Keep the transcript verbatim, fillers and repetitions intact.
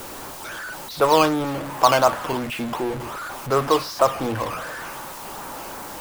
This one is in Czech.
S dovolením, pane nadporučíku, byl to statný hoch.